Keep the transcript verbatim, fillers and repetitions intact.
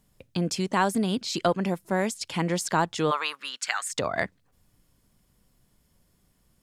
In two thousand eight, she opened her first Kendra Scott jewelry retail store.